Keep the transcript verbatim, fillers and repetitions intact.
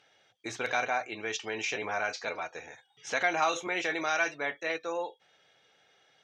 इस प्रकार का इन्वेस्टमेंट शनि महाराज करवाते हैं। सेकंड हाउस में शनि महाराज बैठते हैं तो